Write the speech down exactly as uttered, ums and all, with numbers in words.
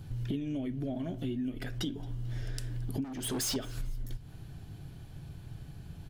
il noi buono e il noi cattivo, come giusto che sia.